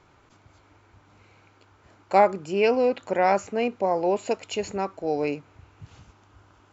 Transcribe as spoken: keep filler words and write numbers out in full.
как делают красный полосок чесноковой